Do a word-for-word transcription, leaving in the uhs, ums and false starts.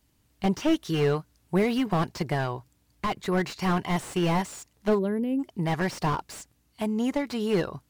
and take you where you want to go. At Georgetown S C S, the learning never stops, and neither do you.